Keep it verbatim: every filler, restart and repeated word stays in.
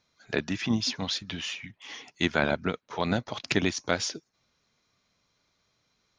La définition ci-dessus est valable pour n'importe quel espace